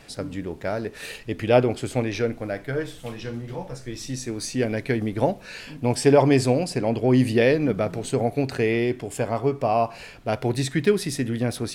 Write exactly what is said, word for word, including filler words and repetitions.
du local. Et puis là, donc, ce sont les jeunes qu'on accueille, ce sont les jeunes migrants, parce qu'ici, c'est aussi un accueil migrant. Donc, c'est leur maison, c'est l'endroit où ils viennent bah, pour se rencontrer, pour faire un repas, bah, pour discuter aussi, c'est du lien social.